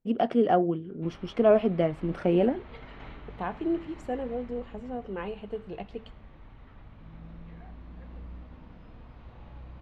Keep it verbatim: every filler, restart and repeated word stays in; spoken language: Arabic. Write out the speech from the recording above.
جيب اكل الاول ومش مشكله اروح الدرس، متخيله؟ تعرفي ان في في سنه برضه حصلت معايا حته الاكل